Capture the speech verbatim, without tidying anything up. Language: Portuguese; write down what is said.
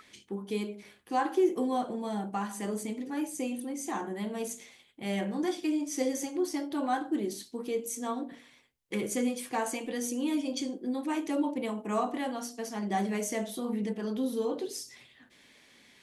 Porque, claro que uma, uma parcela sempre vai ser influenciada, né? Mas é, não deixa que a gente seja cem por cento tomado por isso, porque senão, é, se a gente ficar sempre assim, a gente não vai ter uma opinião própria, a nossa personalidade vai ser absorvida pela dos outros.